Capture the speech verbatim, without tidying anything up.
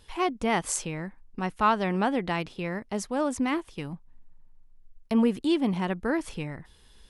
had deaths here. My father and mother died here, as well as Matthew. And we've even had a birth here.